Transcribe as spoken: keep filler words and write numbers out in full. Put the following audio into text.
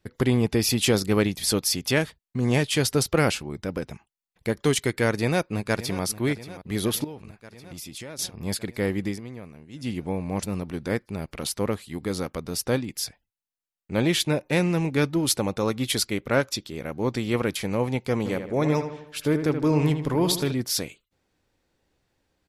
Как принято сейчас говорить в соцсетях, меня часто спрашивают об этом. Как точка координат на карте Москвы, безусловно. И сейчас в несколько видоизмененном виде его можно наблюдать на просторах юго-запада столицы. Но лишь на энном году стоматологической практики и работы еврочиновником я понял, что это был не просто лицей.